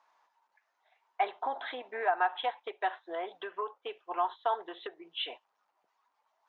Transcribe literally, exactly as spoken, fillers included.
Elle contribue à ma fierté personnelle de voter pour l'ensemble de ce budget.